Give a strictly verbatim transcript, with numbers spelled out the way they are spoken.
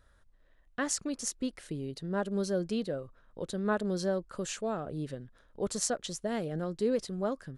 Ask me to speak for you to Mademoiselle Didot, or to Mademoiselle Cauchois even, or to such as they, and I'll do it and welcome.